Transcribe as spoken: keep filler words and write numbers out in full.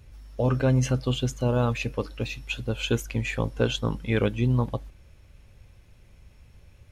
Organizatorzy starają się podkreślić przede wszystkim świąteczną i rodzinną atmosferę.